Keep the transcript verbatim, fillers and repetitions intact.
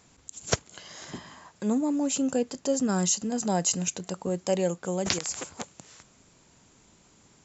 ну мамусенька это ты знаешь однозначно что такое тарелка ладесов